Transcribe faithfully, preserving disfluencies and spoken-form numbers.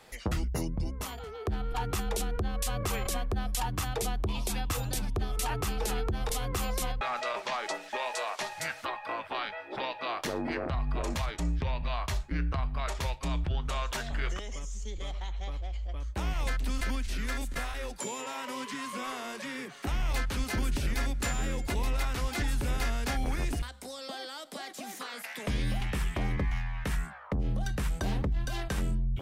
Altos motivos pra eu colar no desande. Altos motivos pra eu colar no desande. A pololapa te faz tu.